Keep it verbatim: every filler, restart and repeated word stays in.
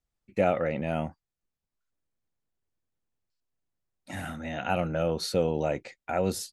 out right now. Oh man, I don't know. So like I was